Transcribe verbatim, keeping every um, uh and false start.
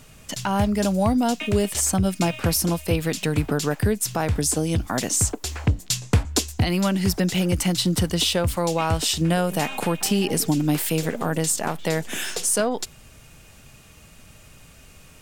I'm going to warm up with some of my personal favorite Dirty Bird records by Brazilian artists. Anyone who's been paying attention to this show for a while should know that Corti is one of my favorite artists out there. So